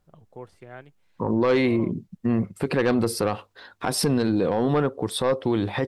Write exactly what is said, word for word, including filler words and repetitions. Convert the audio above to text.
او كورس يعني. والله. اه. مم، فكرة جامدة الصراحة. حاسس ان ال- عموما الكورسات والحتة